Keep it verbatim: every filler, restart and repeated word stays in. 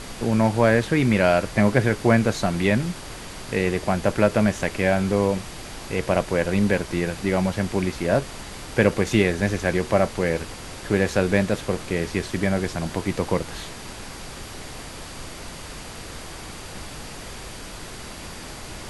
un ojo a eso y mirar, tengo que hacer cuentas también eh, de cuánta plata me está quedando eh, para poder reinvertir, digamos, en publicidad. Pero pues sí, es necesario para poder subir estas ventas, porque sí estoy viendo que están un poquito cortas.